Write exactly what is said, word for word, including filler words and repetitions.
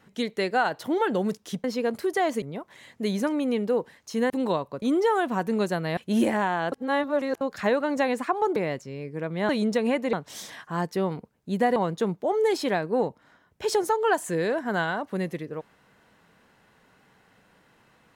느낄 때가 정말 너무 깊은 시간 투자해서요. 근데 이성민 님도 지나친 것 같거든요. 인정을 받은 거잖아요. 이야, 날 버리고 가요광장에서 한 번 더 해야지. 그러면 인정해드리면, 아, 좀, 이달의 좀 뽐내시라고 패션 선글라스 하나 보내드리도록.